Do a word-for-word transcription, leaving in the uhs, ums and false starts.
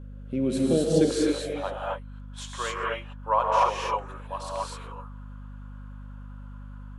He was full six feet high, straight, broad-shouldered, muscular.